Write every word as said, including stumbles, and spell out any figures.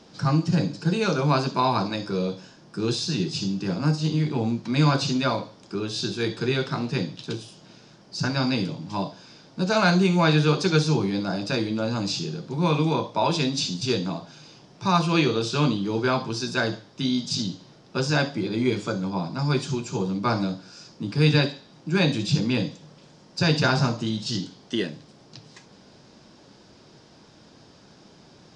content clear 的话是包含那个格式也清掉。那因为我们没有要清掉格式，所以 clear content 就删掉内容哈。那当然，另外就是说，这个是我原来在云端上写的。不过如果保险起见哈，怕说有的时候你游标不是在第一季，而是在别的月份的话，那会出错怎么办呢？你可以在 range 前面再加上第一季点。